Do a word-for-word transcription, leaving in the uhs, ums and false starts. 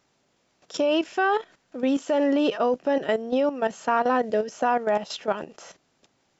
Keifer recently opened a new Masala Dosa restaurant